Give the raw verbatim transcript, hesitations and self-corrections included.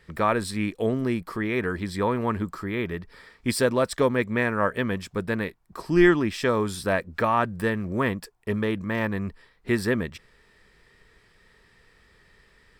God is the only creator. He's the only one who created. He said, let's go make man in our image, but then it clearly shows that God then went and made man in his image.